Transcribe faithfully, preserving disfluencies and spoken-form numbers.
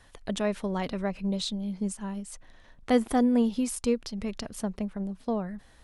a joyful light of recognition in his eyes. Then suddenly he stooped and picked up something from the floor.